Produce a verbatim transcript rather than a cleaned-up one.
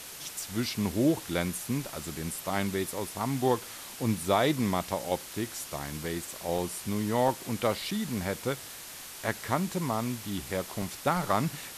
zwischen hochglänzend, also den Steinways aus Hamburg, und Seidenmatter-Optik, Steinways aus New York, unterschieden hätte, erkannte man die Herkunft daran,